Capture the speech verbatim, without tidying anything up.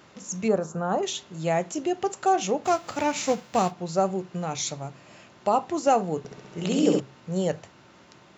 Сбер, знаешь, я тебе подскажу, как хорошо папу зовут нашего. Папу зовут Лил. Нет.